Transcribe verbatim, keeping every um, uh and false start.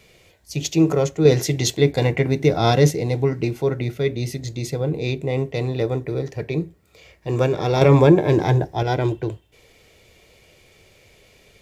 sixteen cross two L C D display connected with the R S enabled D four, D five, D six, D seven, eight, nine, ten, eleven, twelve, thirteen, and one alarm one and an alarm two.